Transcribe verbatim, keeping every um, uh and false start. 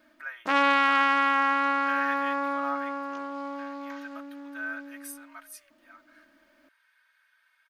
Blade, e Nicola Vencu, niente battute, ex Marsiglia.